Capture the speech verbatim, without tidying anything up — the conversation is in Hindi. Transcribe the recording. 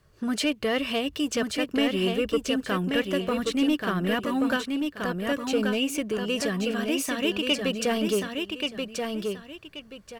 मुझे डर है कि जब तक मैं रेलवे बुकिंग काउंटर तक पहुंचने में कामयाब होऊंगा, तब तक चेन्नई से दिल्ली जाने वाले सारे टिकट बिक जाएंगे, सारे टिकट बिक जाएंगे।